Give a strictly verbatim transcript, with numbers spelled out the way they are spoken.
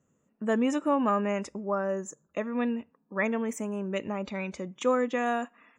The musical moment was everyone randomly singing Midnight Train to Georgia.